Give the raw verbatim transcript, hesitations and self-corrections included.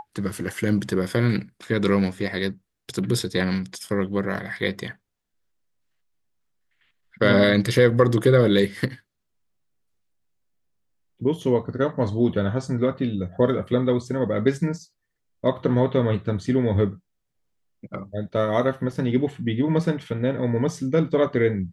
تبقى في الافلام بتبقى فعلا فيها دراما وفيها حاجات بتتبسط يعني لما بتتفرج بره على حاجات يعني. فانت شايف برضو كده ولا ايه؟ بص، هو كلامك مظبوط. يعني حاسس ان دلوقتي الحوار الافلام ده والسينما بقى بيزنس اكتر ما هو تم- تمثيل وموهبه. اه. يعني انت عارف مثلا يجيبوا بيجيبوا مثلا الفنان او الممثل ده اللي طلع ترند،